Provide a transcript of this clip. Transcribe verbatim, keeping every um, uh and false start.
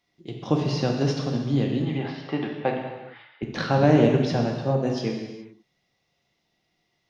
est professeur d'astronomie à l'université de Padoue et travaille à l'observatoire d'Asiago.